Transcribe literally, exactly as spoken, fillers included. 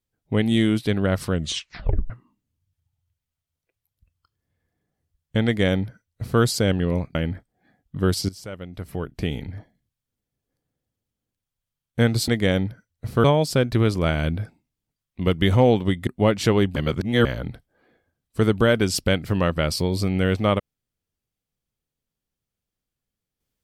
when used in reference. And again, First Samuel nine, verses seven to fourteen. And again, for Saul said to his lad, But behold, we what shall we bring at the king's hand? For the bread is spent from our vessels, and there is not a